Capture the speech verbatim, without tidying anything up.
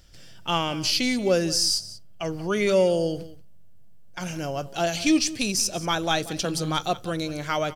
Um, she was a real, I don't know, a, a huge piece of my life in terms of my upbringing and how I